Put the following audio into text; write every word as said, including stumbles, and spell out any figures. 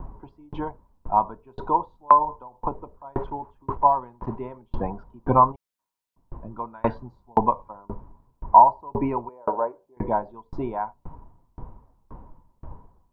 procedure, uh, but just go slow. Don't put the pry tool too far in to damage things. Keep it on the and go nice and slow but firm. Also be aware right here, guys, you'll see after